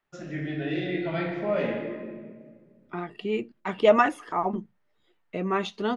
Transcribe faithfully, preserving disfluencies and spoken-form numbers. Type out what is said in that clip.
de vida aí, como é que foi? Aqui, aqui é mais calmo, é mais tranquilo.